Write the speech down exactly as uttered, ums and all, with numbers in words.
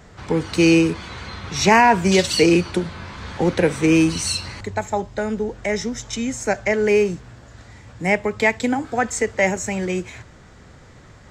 porque já havia feito outra vez. O que está faltando é justiça, é lei, né? Porque aqui não pode ser terra sem lei.